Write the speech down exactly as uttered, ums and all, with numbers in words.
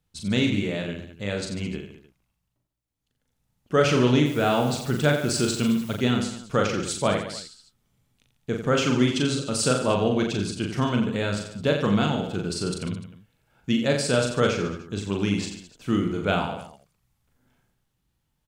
may be added as needed. Pressure relief valves protect the system against pressure spikes. If pressure reaches a set level which is determined as detrimental to the system, the excess pressure is released through the valve.